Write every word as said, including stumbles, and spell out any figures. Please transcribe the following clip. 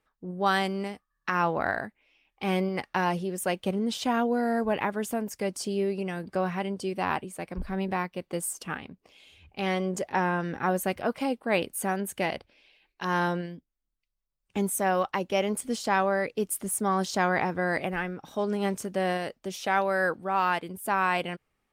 one hour. And uh, he was like, get in the shower, whatever sounds good to you, you know, go ahead and do that. He's like, I'm coming back at this time. And um, I was like, okay, great. Sounds good. Um, and so I get into the shower. It's the smallest shower ever. And I'm holding onto the, the shower rod inside. And